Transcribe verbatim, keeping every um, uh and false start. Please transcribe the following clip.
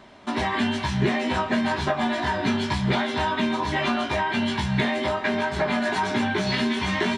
Que yo te canto con el alma, baila mi cumbia colombiana, que yo te canto con el alma.